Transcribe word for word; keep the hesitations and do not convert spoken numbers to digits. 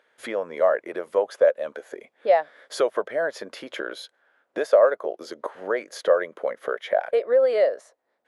feel in the art. It evokes that empathy. Yeah. So for parents and teachers, this article is a great starting point for a chat. It really is.